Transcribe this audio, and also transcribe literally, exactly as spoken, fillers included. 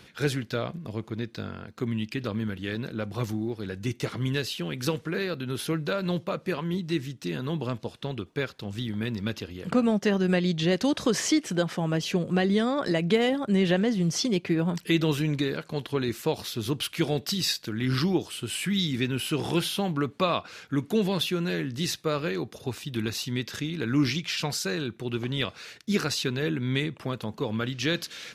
Résultat, reconnaît un communiqué d'armée malienne, la bravoure et la détermination exemplaire de nos soldats n'ont pas permis d'éviter un nombre important de pertes en vie humaine et matérielle. Commentaire de Malijet, autre site d'information malien, la guerre n'est jamais une sinécure. Et dans une guerre contre les forces obscurantistes, les jours se suivent et ne se ressemblent pas. Le conventionnel disparaît au profit de l'asymétrie, la logique chancelle pour devenir irrationnelle, mais, pointe encore Malijet,